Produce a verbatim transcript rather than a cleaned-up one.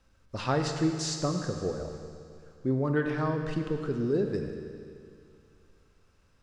The high street stunk of oil. We wondered how people could live in it.